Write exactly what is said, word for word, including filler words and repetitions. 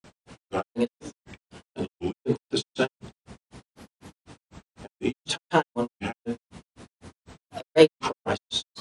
writing it and moving the same. And each time when we have a big crisis,